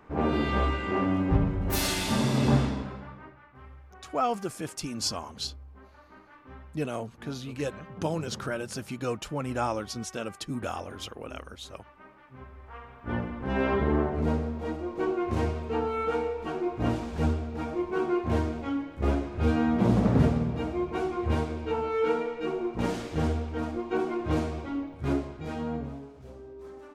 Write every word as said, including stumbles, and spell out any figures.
twelve to fifteen songs. You know, because you get bonus credits if you go twenty dollars instead of two dollars or whatever, so.